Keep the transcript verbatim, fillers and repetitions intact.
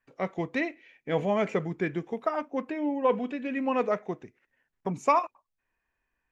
à côté et on va mettre la bouteille de coca à côté ou la bouteille de limonade à côté. Comme ça,